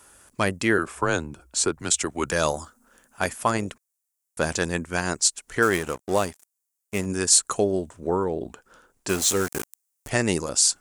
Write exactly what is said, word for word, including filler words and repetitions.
"My dear friend," said Mister Waddell, "I find at an advanced period of life, in this cold world, deserted, penniless,